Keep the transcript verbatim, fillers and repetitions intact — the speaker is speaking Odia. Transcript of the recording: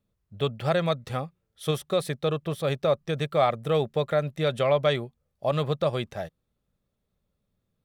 ଦୁଧ୍ୱାରେ ମଧ୍ୟ ଶୁଷ୍କ ଶୀତଋତୁ ସହିତ ଅତ୍ୟଧିକ ଆର୍ଦ୍ର ଉପକ୍ରାନ୍ତୀୟ ଜଳବାୟୁ ଅନୁଭୂତ ହୋଇଥାଏ ।